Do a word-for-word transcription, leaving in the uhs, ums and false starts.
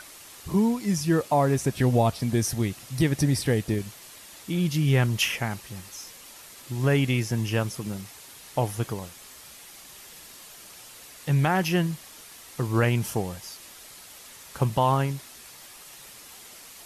Who is your artist that you're watching this week? Give it to me straight, dude. E G M champions, ladies and gentlemen of the globe. Imagine a rainforest combined